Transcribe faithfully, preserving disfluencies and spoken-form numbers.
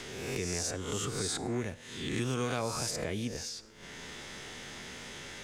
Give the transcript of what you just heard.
que me asaltó su frescura y un olor a hojas caídas.